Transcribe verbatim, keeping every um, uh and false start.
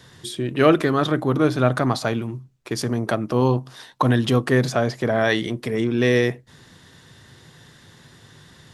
Sí, yo el que más recuerdo es el Arkham Asylum, que se me encantó con el Joker, ¿sabes? Que era increíble.